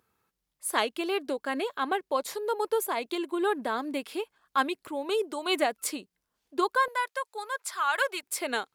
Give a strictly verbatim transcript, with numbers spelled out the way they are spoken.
সাইকেলের দোকানে আমার পছন্দমতো সাইকেলগুলোর দাম দেখে আমি ক্রমেই দমে যাচ্ছি। দোকানদার তো কোনও ছাড়ও দিচ্ছে না।